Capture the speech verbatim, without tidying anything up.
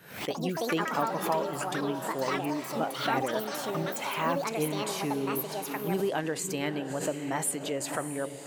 that you think alcohol is doing for you, but better. You tapped into really understanding what the message is from your